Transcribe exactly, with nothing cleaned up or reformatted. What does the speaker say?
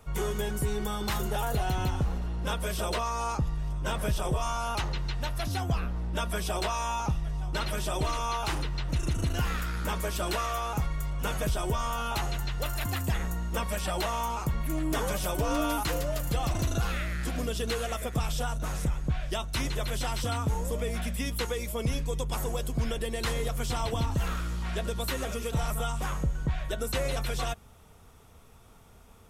Yo même si maman dala. N'a fait shawa, n'a fait shawa, n'a fait shawa, n'a fait shawa, n'a fait shawa, n'a fait shawa, n'a fait shawa, n'a fait shawa, n'a fait shawa. Tout le monde en général a fait pas chat. Y'a trip, y'a fait chacha. Son pays qui trip, son pays funny. Quand on passe ouais, tout le monde en N L A, y'a fait shawa. Y'a dépensé, y'a joué de raza. Y'a dansé, y'a fait chat.